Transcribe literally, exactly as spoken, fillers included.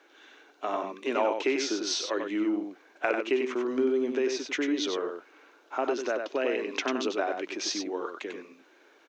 Um, in all cases, are you advocating for removing invasive trees, or how does that play in terms of advocacy work and